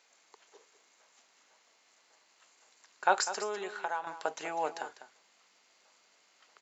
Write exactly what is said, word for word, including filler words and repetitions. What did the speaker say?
как строили храм патриота